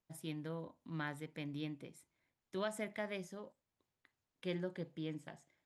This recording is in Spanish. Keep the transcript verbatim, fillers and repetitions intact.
siendo más dependientes. Tú acerca de eso, ¿qué es lo que piensas?